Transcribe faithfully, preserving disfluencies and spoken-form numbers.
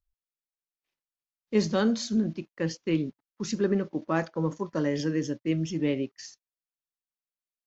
És doncs un antic castell, possiblement ocupat com a fortalesa des de temps ibèrics.